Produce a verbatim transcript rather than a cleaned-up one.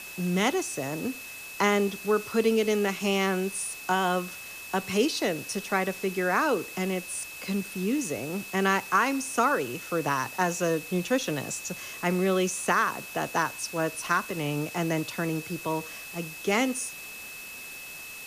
medicine, and we're putting it in the hands of a patient to try to figure out, and it's confusing. And I, I'm sorry for that as a nutritionist. I'm really sad that that's what's happening, and then turning people against